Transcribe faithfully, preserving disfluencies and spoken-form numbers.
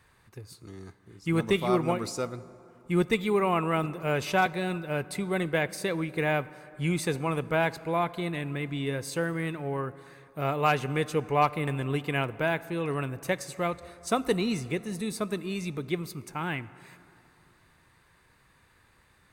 This. Yeah, you would think five, you would want. Seven. You would think you would want to run a shotgun, a two running back set where you could have Use as one of the backs blocking, and maybe uh, Sermon or uh, Elijah Mitchell blocking and then leaking out of the backfield or running the Texas route. Something easy. Get this dude something easy, but give him some time.